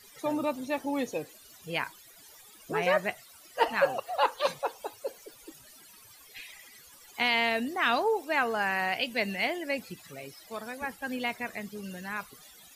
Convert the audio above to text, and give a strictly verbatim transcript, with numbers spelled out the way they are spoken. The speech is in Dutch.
Zonder dat we zeggen, hoe is het? Ja. Hoe maar ja, we, nou... uh, nou, wel, uh, ik ben de hele week ziek geweest. Vorige week was ik dan niet lekker en toen daarna